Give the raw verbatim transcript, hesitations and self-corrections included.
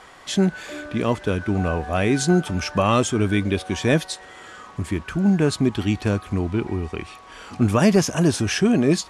Menschen, die auf der Donau reisen, zum Spaß oder wegen des Geschäfts. Und wir tun das mit Rita Knobel-Ulrich. Und weil das alles so schön ist,